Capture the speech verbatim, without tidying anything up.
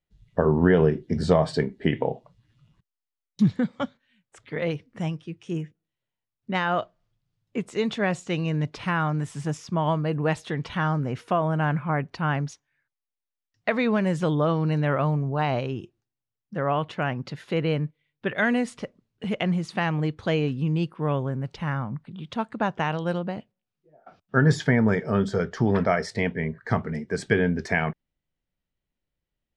are really exhausting people. It's great. Thank you, Keith. Now, it's interesting in the town. This is a small Midwestern town. They've fallen on hard times. Everyone is alone in their own way. They're all trying to fit in. But Ernest and his family play a unique role in the town. Could you talk about that a little bit? Yeah. Ernest's family owns a tool and die stamping company that's been in the town.